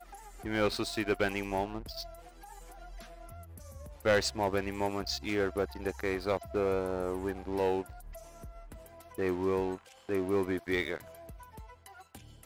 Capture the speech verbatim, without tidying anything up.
You may also see the bending moments. Very small bending moments here, but in the case of the wind load, they will they will be bigger.